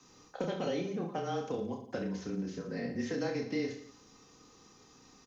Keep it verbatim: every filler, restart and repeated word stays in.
だからいいのかなと思ったりもするんですよね。実際投げて、